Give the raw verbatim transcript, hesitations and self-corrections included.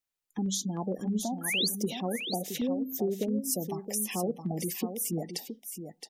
Am Schnabelansatz ist die Haut bei vielen Vögeln zur Wachshaut modifiziert.